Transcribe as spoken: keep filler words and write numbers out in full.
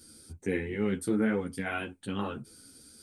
对，因为我坐在我家正好